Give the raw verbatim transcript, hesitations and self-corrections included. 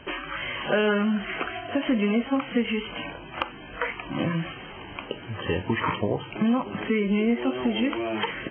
Euh, ça c'est du naissance, c'est juste. C'est la couche qui rose? Non, c'est du naissance, c'est juste.